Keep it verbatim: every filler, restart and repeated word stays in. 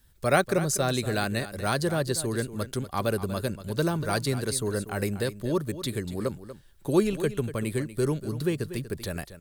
பராக்கிரமசாலிகளான இராஜராஜ சோழன் மற்றும் அவரது மகன் முதலாம் இராஜேந்திர சோழன் அடைந்த போர் வெற்றிகள் மூலம் கோயில் கட்டும் பணிகள் பெரும் உத்வேகத்தைப் பெற்றன.